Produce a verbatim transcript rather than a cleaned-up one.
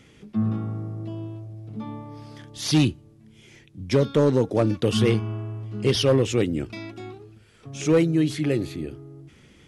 Sí, yo todo cuanto sé es solo sueño, sueño y silencio.